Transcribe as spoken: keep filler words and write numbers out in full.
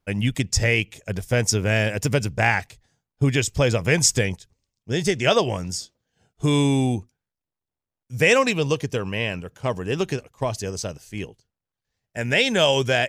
and you could take a defensive end, a defensive back who just plays off instinct. Then you take the other ones who they don't even look at their man, their cover. They look at across the other side of the field. And they know that